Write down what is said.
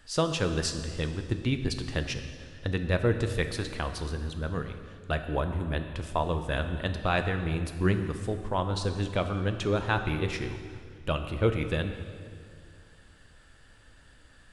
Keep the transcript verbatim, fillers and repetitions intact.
Sancho listened to him with the deepest attention, and endeavored to fix his counsels in his memory, like one who meant to follow them and by their means bring the full promise of his government to a happy issue. Don Quixote then